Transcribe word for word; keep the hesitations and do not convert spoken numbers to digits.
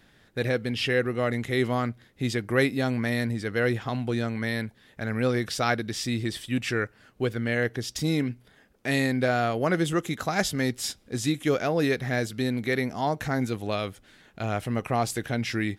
that have been shared regarding Kayvon. He's a great young man. He's a very humble young man, and I'm really excited to see his future with America's team. And uh, one of his rookie classmates, Ezekiel Elliott, has been getting all kinds of love uh, from across the country